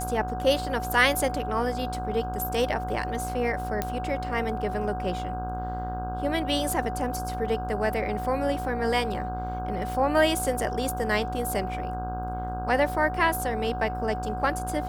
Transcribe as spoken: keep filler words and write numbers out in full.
the application of science and technology to predict the state of the atmosphere for a future time and given location. Human beings have attempted to predict the weather informally for millennia, and informally since at least the nineteenth century. Weather forecasts are made by collecting quantitative